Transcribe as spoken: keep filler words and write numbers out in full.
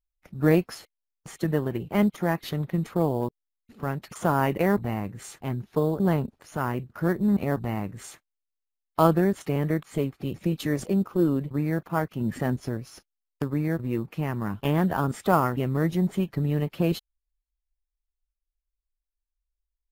brakes, stability and traction control, front side airbags and full-length side curtain airbags. Other standard safety features include rear parking sensors, the rear view camera and OnStar emergency communication.